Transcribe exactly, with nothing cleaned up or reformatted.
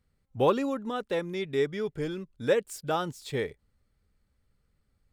બોલિવૂડમાં તેમની debut film 'let's dance' છે.